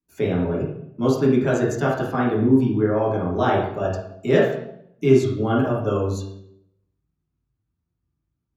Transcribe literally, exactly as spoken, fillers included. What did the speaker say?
family, mostly because it's tough to find a movie we're all going to like, but If is one of those